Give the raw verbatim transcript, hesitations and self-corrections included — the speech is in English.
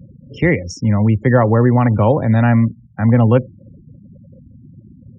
curious. You know, we figure out where we want to go, and then I'm I'm going to look